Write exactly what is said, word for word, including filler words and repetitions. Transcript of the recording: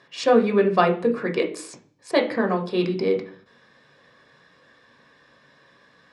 "Shall you invite the Crickets?" said Colonel Katydid.